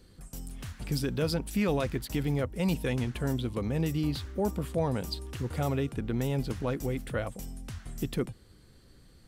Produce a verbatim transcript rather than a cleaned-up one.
because it doesn't feel like it's giving up anything in terms of amenities or performance to accommodate the demands of lightweight travel. It took